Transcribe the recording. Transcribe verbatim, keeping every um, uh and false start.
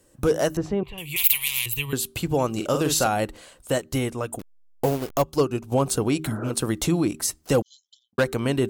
But at the same time, you have to realize there was people on the other side that did like only uploaded once a week or once every two weeks that recommended